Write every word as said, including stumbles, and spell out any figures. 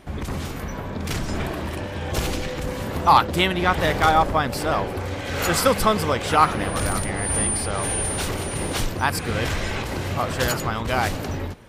Aw, oh, damn it, he got that guy off by himself. So there's still tons of, like, shotgun ammo down here, I think, so... That's good. Oh, shit, that's my own guy.